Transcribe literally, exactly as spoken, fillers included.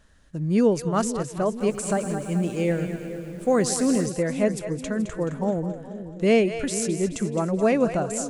The mules must have felt the excitement in the air, for as soon as their heads were turned toward home, they proceeded to run away with us.